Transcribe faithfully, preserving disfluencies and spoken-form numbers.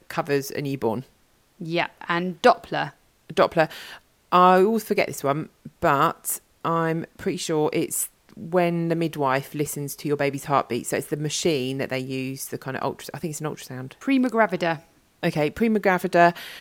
covers a newborn. Yeah, and Doppler. Doppler. I always forget this one, but I'm pretty sure it's when the midwife listens to your baby's heartbeat. So it's the machine that they use, the kind of ultra, I think it's an ultrasound. Prima gravida. Okay, prima gravida.